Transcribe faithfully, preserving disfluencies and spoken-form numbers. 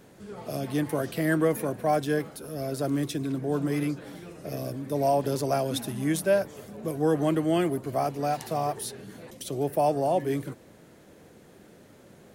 Uh, again, for our camera, for our project, uh, as I mentioned in the board meeting, um, the law does allow us to use that, but we're one-to-one. We provide the laptops, so we'll follow the law being